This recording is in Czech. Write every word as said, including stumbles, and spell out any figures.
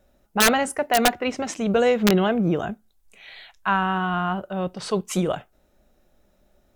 Máme dneska téma, který jsme slíbili v minulém díle, a to jsou cíle.